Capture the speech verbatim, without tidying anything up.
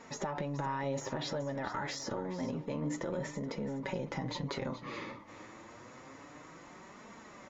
stopping by, especially when there are so many things to listen to and pay attention to.